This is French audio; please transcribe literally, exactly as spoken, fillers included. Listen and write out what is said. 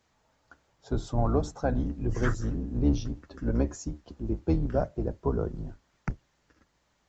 Ce sont l'Australie, le Brésil, l'Égypte, le Mexique, les Pays-Bas et la Pologne.